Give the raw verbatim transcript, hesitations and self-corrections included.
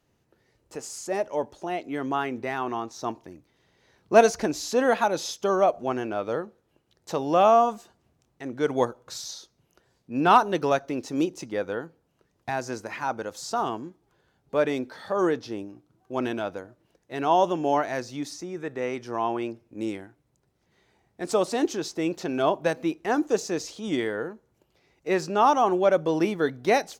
to set or plant your mind down on something. Let us consider how to stir up one another to love and good works, not neglecting to meet together, as is the habit of some, but encouraging one another, and all the more as you see the day drawing near. And so it's interesting to note that the emphasis here is not on what a believer gets